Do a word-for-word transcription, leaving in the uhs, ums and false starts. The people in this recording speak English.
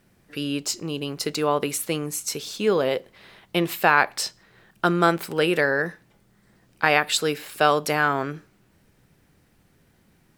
bead, needing to do all these things to heal it. In fact, a month later, I actually fell down